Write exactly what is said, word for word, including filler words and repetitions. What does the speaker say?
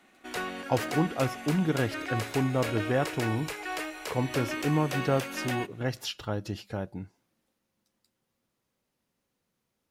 Aufgrund als ungerecht empfundener Bewertungen kommt es immer wieder zu Rechtsstreitigkeiten.